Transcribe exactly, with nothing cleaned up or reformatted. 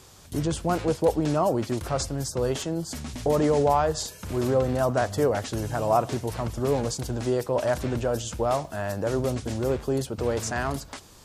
We just went with what we know. We do custom installations. Audio-wise, we really nailed that too. Actually, we've had a lot of people come through and listen to the vehicle after the judge as well, and everyone's been really pleased with the way it sounds.